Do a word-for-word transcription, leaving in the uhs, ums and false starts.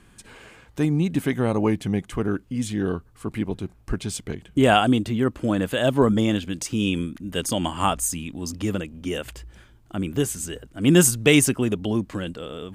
They need to figure out a way to make Twitter easier for people to participate. Yeah, I mean, to your point, if ever a management team that's on the hot seat was given a gift, I mean, this is it. I mean, this is basically the blueprint of